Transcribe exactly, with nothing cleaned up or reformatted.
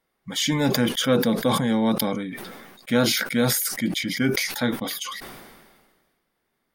Машинаа тавьчихаад одоохон яваад оръё. Гял гялс гэж хэлээд л таг болчихвол.